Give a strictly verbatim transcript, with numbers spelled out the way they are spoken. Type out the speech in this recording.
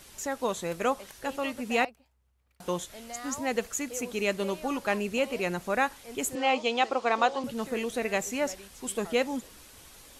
εξακόσια ευρώ καθ' όλη τη διάρκεια. Στη συνέντευξή της, η κυρία Αντωνοπούλου κάνει ιδιαίτερη αναφορά και στη νέα γενιά προγραμμάτων κοινοφελούς εργασίας που στοχεύουν